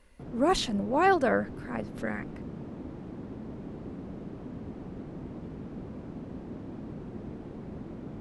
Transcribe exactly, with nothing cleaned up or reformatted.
Russian Wilder! Cried Frank.